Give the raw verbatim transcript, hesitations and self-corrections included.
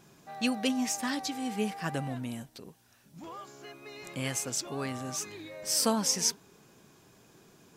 e o bem-estar de viver cada momento. Essas coisas só se